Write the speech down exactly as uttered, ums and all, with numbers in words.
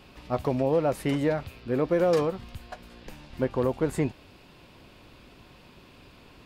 Acomodo la silla del operador, me coloco el cinturón